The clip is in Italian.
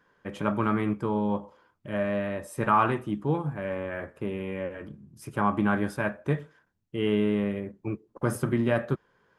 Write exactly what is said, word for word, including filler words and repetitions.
Eh, C'è l'abbonamento eh, serale tipo eh, che si chiama Binario sette e con questo biglietto